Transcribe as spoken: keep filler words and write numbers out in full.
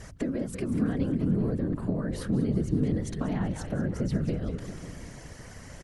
The risk of running the northern course when it is menaced by icebergs is revealed.